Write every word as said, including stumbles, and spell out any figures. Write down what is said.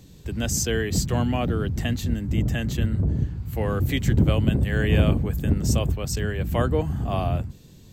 the necessary stormwater retention and detention for future development area within the Southwest area of Fargo. Uh,